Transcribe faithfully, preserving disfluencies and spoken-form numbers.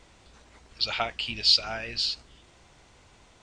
There's a hotkey to size.